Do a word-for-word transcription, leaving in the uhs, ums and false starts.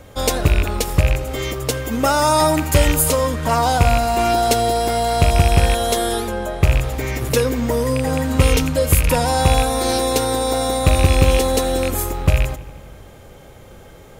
Mountain so high, the moon and the stars.